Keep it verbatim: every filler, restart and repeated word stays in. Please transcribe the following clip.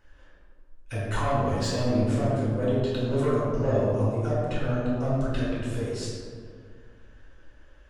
A convoy standing in front of him ready to deliver a blow on the upturned, unprotected face.